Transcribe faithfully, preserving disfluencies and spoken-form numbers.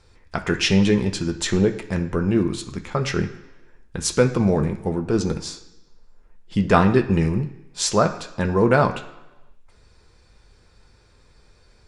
after changing into the tunic and burnous of the country, and spent the morning over business. He dined at noon, slept, and rode out.